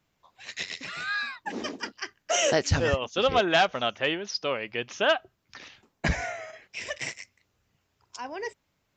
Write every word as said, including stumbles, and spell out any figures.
Let's have Phil, sit on my lap and I'll tell you a story, good sir. I want to